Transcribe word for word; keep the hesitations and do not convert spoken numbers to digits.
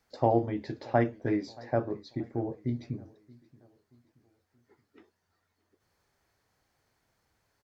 told me to take these tablets before eating.